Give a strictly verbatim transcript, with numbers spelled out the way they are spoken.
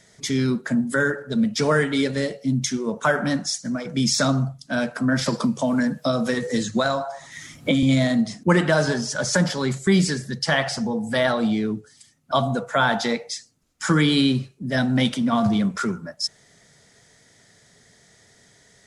to convert the majority of it into apartments. There might be some uh, commercial component of it as well. And what it does is essentially freezes the taxable value of the project pre them making all the improvements.